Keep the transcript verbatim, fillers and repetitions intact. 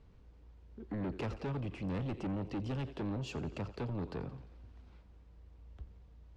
Le carter du tunnel était monté directement sur le carter moteur.